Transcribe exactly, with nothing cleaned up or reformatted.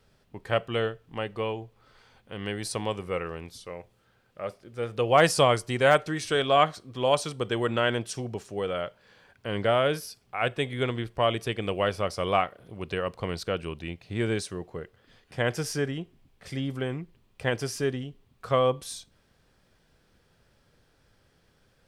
with Kepler might go, and maybe some other veterans. So uh, the the White Sox, they had three straight loss, losses, but they were nine and two before that. And guys, I think you're gonna be probably taking the White Sox a lot with their upcoming schedule. D, hear this real quick: Kansas City, Cleveland, Kansas City, Cubs.